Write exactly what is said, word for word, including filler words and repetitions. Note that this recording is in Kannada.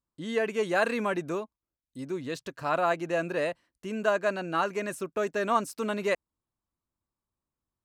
ಈ ಅಡ್ಗೆ ಯಾರ್ರೀ ಮಾಡಿದ್ದು? ಇದು ಎಷ್ಟ್ ಖಾರ ಆಗಿದೆ ಅಂದ್ರೆ ತಿಂದಾಗ ನನ್ ನಾಲ್ಗೆನೇ ಸುಟ್ಟೋಯ್ತೇನೋ ಅನ್ಸ್ತು ನಂಗೆ.